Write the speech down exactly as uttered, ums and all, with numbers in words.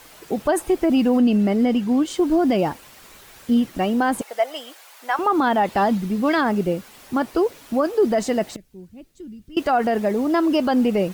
ಉಪಸ್ಥಿತರಿರೋ ನಿಮ್ಮೆಲ್ಲರಿಗೂ ಶುಭೋದಯ. ಈ ತ್ರೈಮಾಸಿಕದಲ್ಲಿ ನಮ್ಮ ಮಾರಾಟ ದ್ವಿಗುಣ ಆಗಿದೆ ಮತ್ತು ಒಂದು ದಶಲಕ್ಷಕ್ಕೂ ಹೆಚ್ಚು ರಿಪೀಟ್ ಆರ್ಡರ್ಗಳು ನಮಗೆ ಬಂದಿವೆ.